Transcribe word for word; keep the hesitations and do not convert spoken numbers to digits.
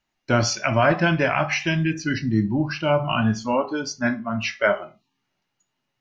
Das Erweitern der Abstände zwischen den Buchstaben eines Wortes nennt man Sperren.